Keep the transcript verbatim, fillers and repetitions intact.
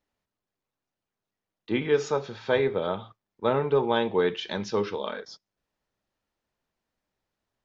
Do yourself a favor, learn the language and socialize.